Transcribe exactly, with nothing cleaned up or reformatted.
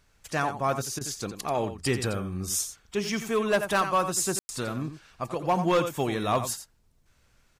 out by the system. Oh, diddums. Does you feel left out by the system? I've got one word for you, loves.